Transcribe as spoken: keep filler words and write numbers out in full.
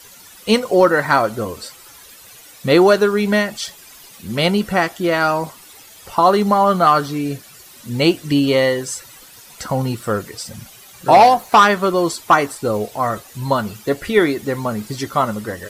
in order how it goes. Mayweather rematch, Manny Pacquiao, Paulie Malignaggi, Nate Diaz, Tony Ferguson. Right. All five of those fights, though, are money. They're period, they're money, because you're Conor McGregor.